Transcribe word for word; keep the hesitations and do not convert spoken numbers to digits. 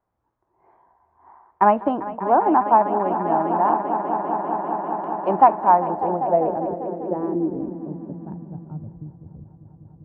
And I think growing up, I've always known that. In fact, I was always very understanding